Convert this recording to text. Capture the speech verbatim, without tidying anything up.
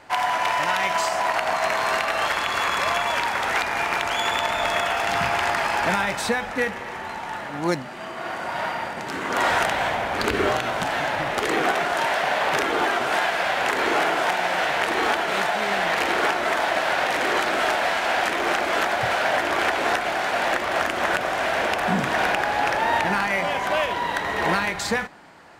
And I accept it with... And I, and I accept...